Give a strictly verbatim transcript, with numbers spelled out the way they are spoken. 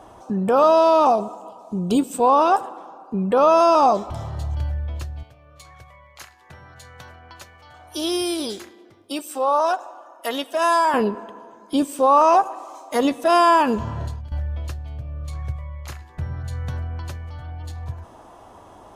dog. D for dog. E. E for elephant. E for elephant.